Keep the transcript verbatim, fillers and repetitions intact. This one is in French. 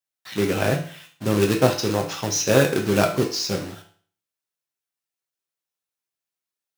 Plégrès, dans le département français de la Haute-Saône.